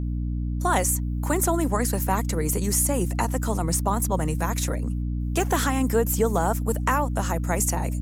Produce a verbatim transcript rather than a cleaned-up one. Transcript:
Plus, Quince only works with factories that use safe, ethical, and responsible manufacturing. Get the high-end goods you'll love without the high price tag